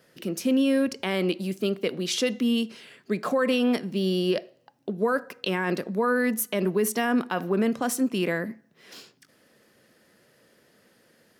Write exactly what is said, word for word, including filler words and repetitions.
continued and you think that we should be recording the work and words and wisdom of Women Plus in Theater,